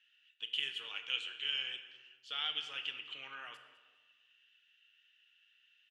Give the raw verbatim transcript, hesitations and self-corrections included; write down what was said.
The kids were like, those are good. So I was like in the corner. I was